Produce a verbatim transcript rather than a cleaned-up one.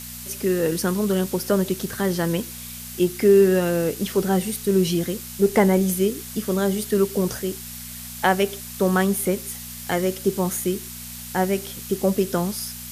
Parce que le syndrome de l'imposteur ne te quittera jamais et qu'il euh, faudra juste le gérer, le canaliser, il faudra juste le contrer avec ton mindset, avec tes pensées, avec tes compétences,